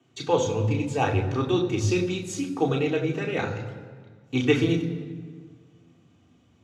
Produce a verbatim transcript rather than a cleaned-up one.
Si possono utilizzare prodotti e servizi come nella vita reale. Il definitivo